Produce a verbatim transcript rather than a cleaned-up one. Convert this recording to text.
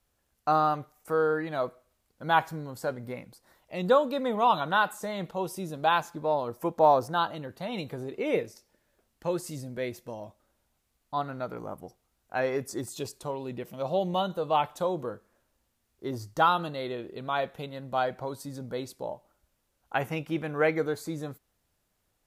um, for, you know, a maximum of seven games. And don't get me wrong, I'm not saying postseason basketball or football is not entertaining, because it is. Postseason baseball on another level. Uh, it's it's just totally different. The whole month of October is dominated, in my opinion, by postseason baseball. I think even regular season